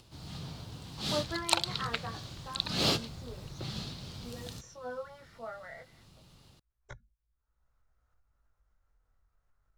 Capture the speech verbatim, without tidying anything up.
Whimpering as that sound ceased, he moved slowly forward.